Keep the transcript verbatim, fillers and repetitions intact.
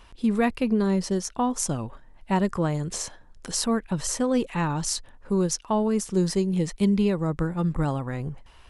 He recognizes also, at a glance, the sort of silly ass who is always losing his India rubber umbrella ring.